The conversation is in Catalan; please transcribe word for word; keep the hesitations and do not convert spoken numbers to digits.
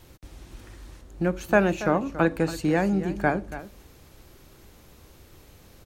No obstant això, el que s'hi ha indicat